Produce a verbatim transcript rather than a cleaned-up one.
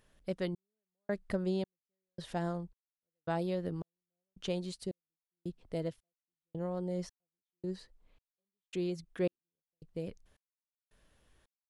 If a new and more convenient material is found, the value of the money changes to a degree that affects the generalness of its use, industry is greatly affected.